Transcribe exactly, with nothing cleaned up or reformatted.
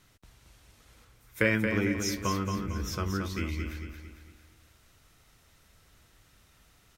Fan blades spun in the summer's eve.